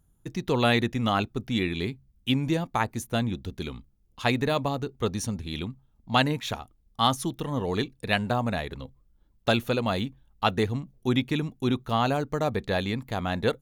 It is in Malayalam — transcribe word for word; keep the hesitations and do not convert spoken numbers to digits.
ആയിരത്തി തൊള്ളായിരത്തി നാൽപ്പത്തിയേഴിലെ ഇന്ത്യ-പാകിസ്ഥാൻ യുദ്ധത്തിലും ഹൈദരാബാദ് പ്രതിസന്ധിയിലും മനേക്ഷാ ആസൂത്രണ റോളിൽ രണ്ടാമനായിരുന്നു, തൽഫലമായി അദ്ദേഹം ഒരിക്കലും ഒരു കാലാൾപ്പട ബറ്റാലിയൻ കമാൻഡർ